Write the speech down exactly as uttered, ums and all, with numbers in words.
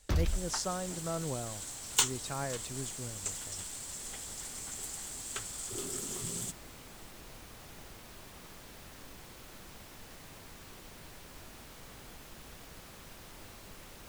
Making a sign to Manuel, he retired to his room with him.